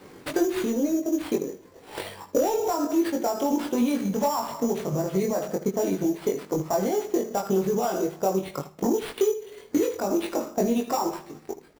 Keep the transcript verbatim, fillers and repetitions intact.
интенсивные беседы. Он там пишет о том, что есть два способа развивать капитализм в сельском хозяйстве, так называемый в кавычках прусский и в кавычках американский способ.